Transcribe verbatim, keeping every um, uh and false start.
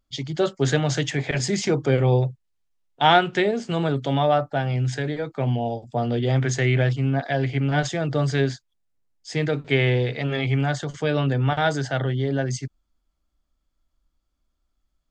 chiquitos pues hemos hecho ejercicio, pero antes no me lo tomaba tan en serio como cuando ya empecé a ir al gimna- al gimnasio, entonces siento que en el gimnasio fue donde más desarrollé la disciplina.